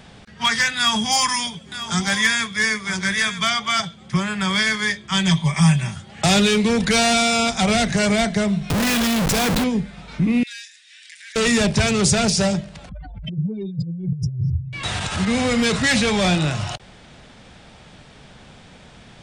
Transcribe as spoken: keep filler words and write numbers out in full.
Wajana huru, angalia wewe, angalia baba, tuone na wewe ana kwa ana. Alinguka haraka haraka, mbili, tatu, nne, ya tano sasa. Nguvu imekwisha bwana.